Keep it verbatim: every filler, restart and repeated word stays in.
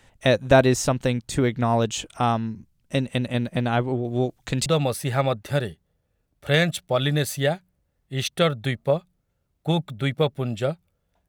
uh, that is something to acknowledge. Um, and, and, and, and I will, will continue. ମସିହା ମଧ୍ୟରେ French Polynesia, Easter ଦ୍ୱୀପ, cook ଦ୍ୱୀପପୁଞ୍ଜ